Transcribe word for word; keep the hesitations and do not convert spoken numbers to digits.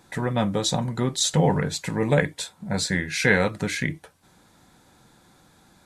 to remember some good stories to relate as he sheared the sheep.